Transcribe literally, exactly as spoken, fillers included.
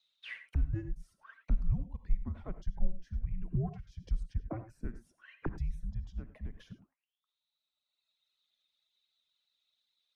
lets the local people had to go to in order to just to access a decent internet connection.